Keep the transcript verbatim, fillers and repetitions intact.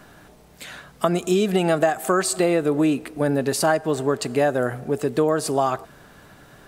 On the evening of that first day of the week, when the disciples were together with the doors locked,